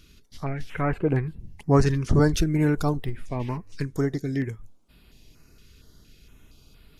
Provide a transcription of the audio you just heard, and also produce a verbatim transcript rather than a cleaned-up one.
R. Caskoden was an influential Mineral County farmer and political leader.